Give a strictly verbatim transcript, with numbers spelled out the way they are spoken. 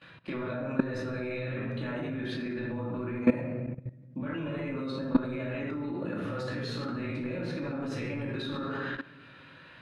कि बाद में मुझे ऐसा लगे यार क्या ही वेब सीरीज़ है, बहुत बोरिंग है। बट मेरे एक दोस्त ने बोला कि अरे तू फर्स्ट एपिसोड देख ले, उसके बाद में सेकंड एपिसोड